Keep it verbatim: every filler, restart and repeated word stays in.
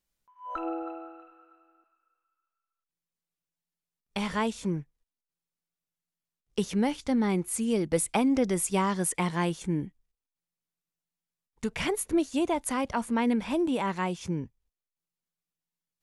Erreichen. Ich möchte mein Ziel bis Ende des Jahres erreichen. Du kannst mich jederzeit auf meinem Handy erreichen.